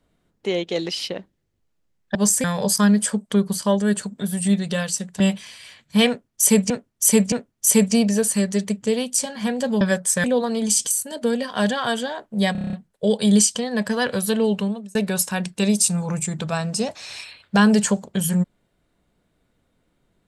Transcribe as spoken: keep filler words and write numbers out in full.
diye gelişi. Babası ya, o sahne çok duygusaldı ve çok üzücüydü gerçekten. Ve hem sevdiğim, sevdiğim, sevdiği bize sevdirdikleri için hem de bu evet ile olan ilişkisine böyle ara ara yani o ilişkinin ne kadar özel olduğunu bize gösterdikleri için vurucuydu bence. Ben de çok üzülmüştüm.